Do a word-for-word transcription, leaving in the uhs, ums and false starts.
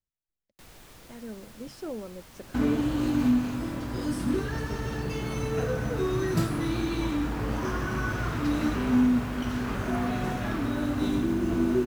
いやでもリションはめっちゃ可愛い。